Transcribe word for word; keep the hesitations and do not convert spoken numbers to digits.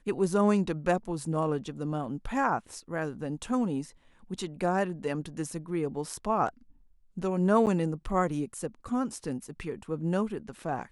It was owing to Beppo's knowledge of the mountain paths rather than Tony's, which had guided them to this agreeable spot, though no one in the party except Constance appeared to have noted the fact.